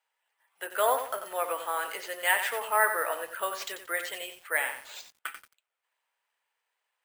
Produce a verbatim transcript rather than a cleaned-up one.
The Gulf of Morbihan is a natural harbor on the coast of Brittany, France.